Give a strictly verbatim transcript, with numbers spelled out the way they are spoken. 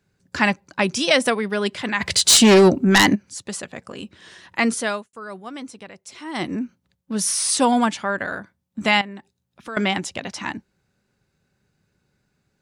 kind of ideas that we really connect to men specifically. And so for a woman to get a ten was so much harder than for a man to get a ten.